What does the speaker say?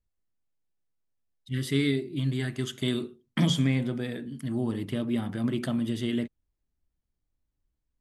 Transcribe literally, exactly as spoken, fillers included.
जैसे इंडिया के उसके उसमें जब वो हो रही थी, अब यहाँ पे अमेरिका में जैसे